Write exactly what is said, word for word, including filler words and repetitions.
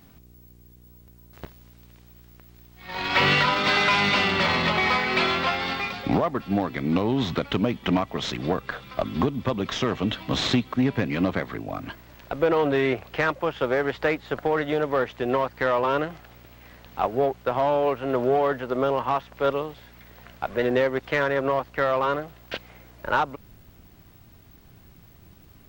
Robert Morgan knows that to make democracy work, a good public servant must seek the opinion of everyone. I've been on the campus of every state-supported university in North Carolina. I've walked the halls and the wards of the mental hospitals. I've been in every county of North Carolina. And I